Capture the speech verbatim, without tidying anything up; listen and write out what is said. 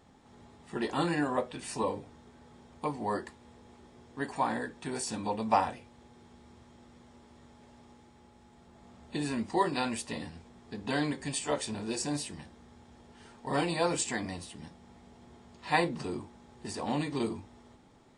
for the uninterrupted flow of work required to assemble the body. It is important to understand that during the construction of this instrument, or any other stringed instrument, hide glue is the only glue